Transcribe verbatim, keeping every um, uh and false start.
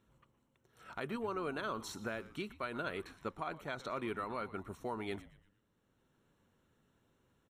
I do want to announce that Geek by Night, the podcast audio drama I've been performing in